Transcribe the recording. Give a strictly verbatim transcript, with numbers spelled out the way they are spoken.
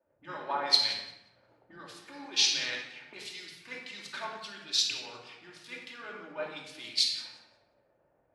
You're a wise man. You're a foolish man if you think you've come through this door, you think you're in the wedding feast,